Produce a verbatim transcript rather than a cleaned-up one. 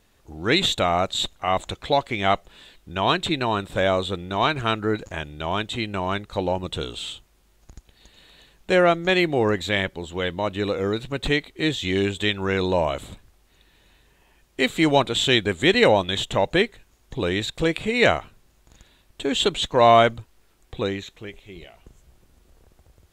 restarts after clocking up ninety-nine thousand nine hundred ninety-nine kilometres. There are many more examples where modular arithmetic is used in real life. If you want to see the video on this topic, please click here. To subscribe, please click here.